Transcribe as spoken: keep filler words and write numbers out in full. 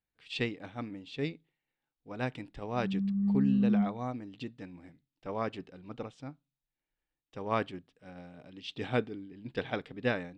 شيء أهم من شيء، ولكن تواجد كل العوامل جدا مهم. تواجد المدرسة، تواجد آه الاجتهاد اللي انت الحالة كبداية